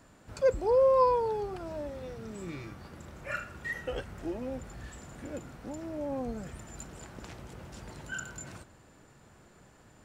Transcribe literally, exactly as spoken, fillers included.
Good boy. Good boy. Good boy.